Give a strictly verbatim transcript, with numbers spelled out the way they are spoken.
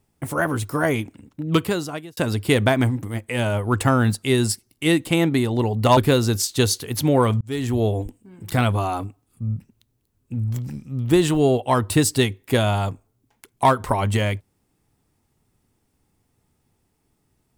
And Forever's great because I guess as a kid, Batman uh, Returns is, it can be a little dull because it's just, it's more a visual, kind of a visual artistic uh, art project.